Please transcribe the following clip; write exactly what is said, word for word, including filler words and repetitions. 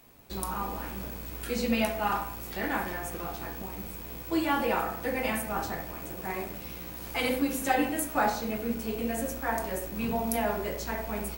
not outlined. Because you may have thought, they're not going to ask about checkpoints. Well, yeah, they are. They're going to ask about checkpoints, okay? And if we've studied this question, if we've taken this as practice, we will know that checkpoints